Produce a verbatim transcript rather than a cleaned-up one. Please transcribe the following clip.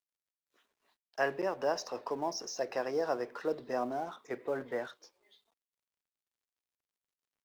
Albert Dastre commence sa carrière avec Claude Bernard et Paul Bert.